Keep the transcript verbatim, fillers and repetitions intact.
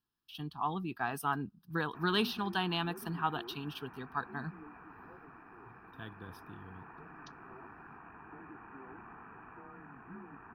to all of you guys on real relational dynamics and how that changed with your partner. Tag Dusty.